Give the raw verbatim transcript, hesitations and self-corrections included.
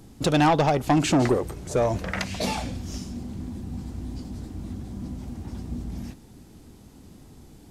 of an aldehyde functional group. So